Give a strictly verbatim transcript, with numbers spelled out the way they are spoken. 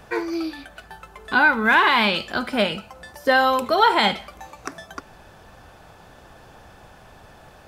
All right, okay, so go ahead.